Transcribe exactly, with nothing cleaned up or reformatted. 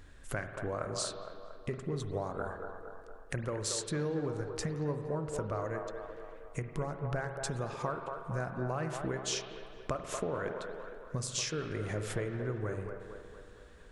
Fact was, it was water, and though still with a tingle of warmth about it, it brought back to the heart that life which, but for it, must surely have faded away.